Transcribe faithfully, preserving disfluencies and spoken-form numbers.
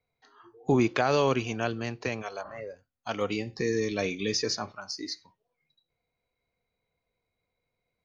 Ubicado originalmente en Alameda, al oriente de la Iglesia San Francisco.